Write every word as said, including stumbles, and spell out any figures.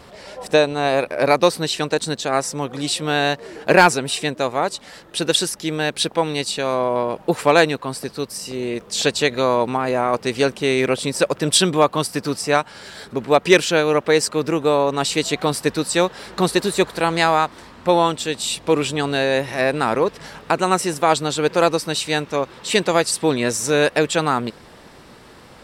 W ten radosny, świąteczny czas mogliśmy razem świętować. Przede wszystkim przypomnieć o uchwaleniu Konstytucji trzeciego maja, o tej wielkiej rocznicy, o tym, czym była Konstytucja, bo była pierwszą europejską, drugą na świecie konstytucją. Konstytucją, która miała połączyć poróżniony naród, a dla nas jest ważne, żeby to radosne święto świętować wspólnie z Ełczanami.